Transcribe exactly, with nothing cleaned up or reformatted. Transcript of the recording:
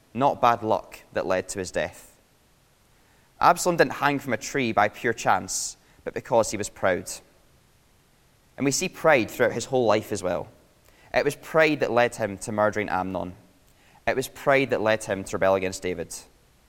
not bad luck, that led to his death. Absalom didn't hang from a tree by pure chance, but because he was proud. And we see pride throughout his whole life as well. It was pride that led him to murdering Amnon. It was pride that led him to rebel against David.